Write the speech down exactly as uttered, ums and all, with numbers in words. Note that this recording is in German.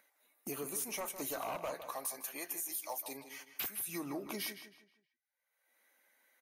Ihre wissenschaftliche Arbeit konzentrierte sich auf den physiologisch